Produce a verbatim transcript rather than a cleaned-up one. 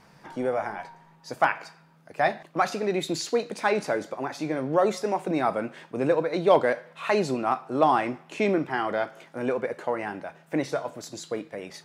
you've ever had. It's a fact. Okay? I'm actually going to do some sweet potatoes, but I'm actually going to roast them off in the oven with a little bit of yogurt, hazelnut, lime, cumin powder, and a little bit of coriander. Finish that off with some sweet peas.